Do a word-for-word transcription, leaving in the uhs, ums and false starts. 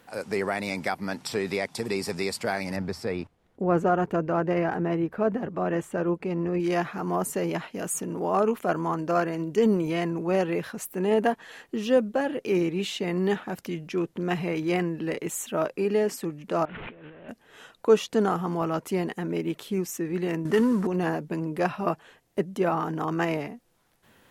the Iranian government to the activities of the Australian embassy. وزارت داده امریکا درباره سروک نوی حماس یحیی سنوار و فرماندار دنین و ریخستنه ده جبر ایریشن هفتی جوت مهین لإسرائیل سجدار کشتنا حمالاتین امریکی و سویل دن بونه بنگه ادعا نامه.